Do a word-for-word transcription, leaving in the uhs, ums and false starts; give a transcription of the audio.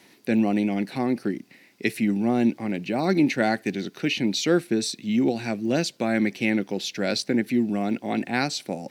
than running on concrete. If you run on a jogging track that is a cushioned surface, you will have less biomechanical stress than if you run on asphalt.